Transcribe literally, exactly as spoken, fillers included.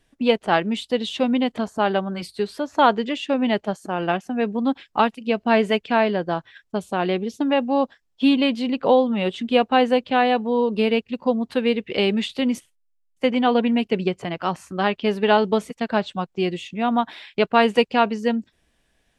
yeter. Müşteri şömine tasarlamanı istiyorsa sadece şömine tasarlarsın ve bunu artık yapay zeka ile de tasarlayabilirsin ve bu hilecilik olmuyor. Çünkü yapay zekaya bu gerekli komutu verip e, müşterinin istediğini alabilmek de bir yetenek aslında. Herkes biraz basite kaçmak diye düşünüyor ama yapay zeka bizim